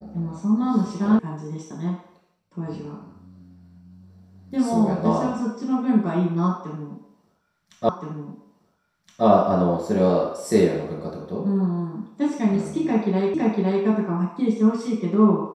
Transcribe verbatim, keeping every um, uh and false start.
でもそんなの知らない感じでしたね、当時は。でも私はそっちの文化いいなって思う。あって思う。あ、あのそれは西洋の文化ってこと？うんうん。確かに好きか嫌いか嫌いかとかはっきりしてほしいけど、